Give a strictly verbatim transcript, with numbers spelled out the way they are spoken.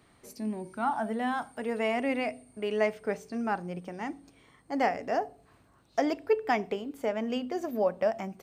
Question നോക്കുക. അതിൽ ഒരു വേറൊരു ഡെയിലി ലൈഫ് ക്വസ്റ്റ്യൻ പറഞ്ഞിരിക്കുന്നത്, അതായത് a liquid contains seven liters of water and